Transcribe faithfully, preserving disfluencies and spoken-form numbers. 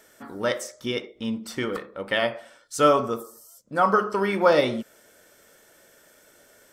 Let's get into it, okay? So the th- number three way